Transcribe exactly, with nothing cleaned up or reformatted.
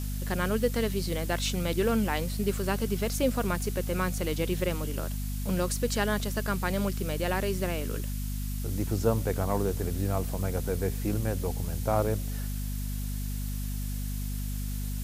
Pe canalul de televiziune, dar și în mediul online, sunt difuzate diverse informații pe tema înțelegerii vremurilor. Un loc special în această campanie multimedia are Israelul. Difuzăm pe canalul de televiziune Alfa Omega T V filme, documentare,